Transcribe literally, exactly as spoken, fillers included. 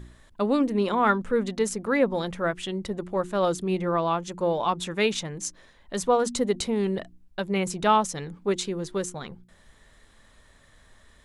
A wound in the arm proved a disagreeable interruption to the poor fellow's meteorological observations, as well as to the tune of Nancy Dawson, which he was whistling.